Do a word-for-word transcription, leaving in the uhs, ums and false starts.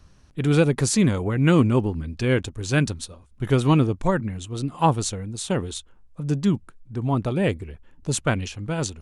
It was at a casino where no nobleman dared to present himself, because one of the partners was an officer in the service of the Duke de Montalegre, the Spanish ambassador.